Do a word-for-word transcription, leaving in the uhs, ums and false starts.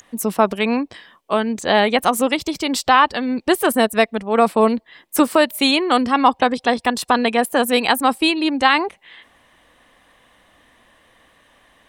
zu verbringen und äh, jetzt auch so richtig den Start im Business-Netzwerk mit Vodafone zu vollziehen und haben auch, glaube ich, gleich ganz spannende Gäste. Deswegen erstmal vielen lieben Dank.